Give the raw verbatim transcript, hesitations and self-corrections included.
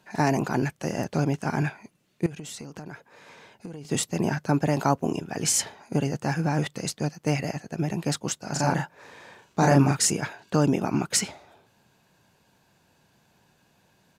äänen kannattaja ja toimitaan yhdyssiltana yritysten ja Tampereen kaupungin välissä. Yritetään hyvää yhteistyötä tehdä ja tätä meidän keskustaa saada paremmaksi ja toimivammaksi.